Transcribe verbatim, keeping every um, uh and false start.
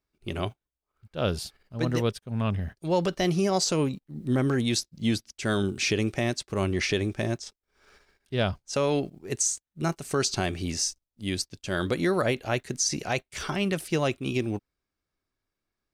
you know? It does. I but wonder th- what's going on here. Well, but then he also, remember, used, used the term shitting pants, put on your shitting pants. Yeah. So it's not the first time he's used the term, but you're right. I could see, I kind of feel like Negan would